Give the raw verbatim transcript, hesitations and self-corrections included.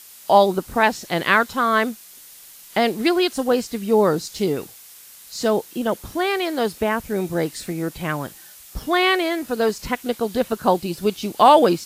all the press and our time. And really, it's a waste of yours, too. So, you know, plan in those bathroom breaks for your talent. Plan in for those technical difficulties, which you always